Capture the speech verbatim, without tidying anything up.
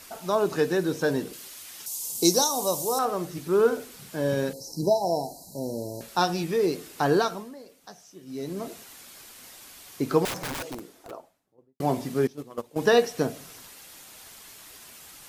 dans le traité de Sanhédrin. Et là, on va voir un petit peu euh, ce qui va euh, arriver à l'armée assyrienne et comment ça va finir. Alors, remettons un petit peu les choses dans leur contexte.